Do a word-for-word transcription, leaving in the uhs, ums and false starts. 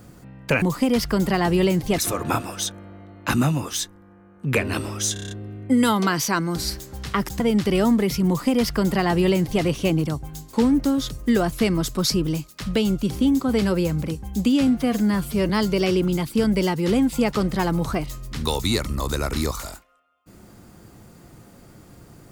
Tra- Mujeres contra la violencia. Transformamos. Amamos. Ganamos. No más amos. Acta entre hombres y mujeres contra la violencia de género. Juntos lo hacemos posible. veinticinco de noviembre, Día Internacional de la Eliminación de la Violencia contra la Mujer. Gobierno de La Rioja.